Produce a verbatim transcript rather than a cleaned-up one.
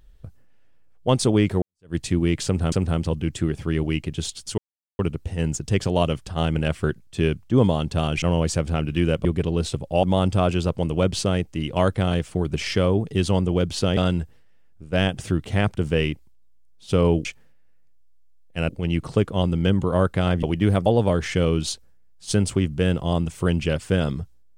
once a week or every two weeks. Sometimes sometimes I'll do two or three a week. It just sort of depends. It takes a lot of time and effort to do a montage. I don't always have time to do that, but you'll get a list of all montages up on the website. The archive for the show is on the website. I've done that through Captivate. So, and when you click on the member archive, we do have all of our shows since we've been on the Fringe F M.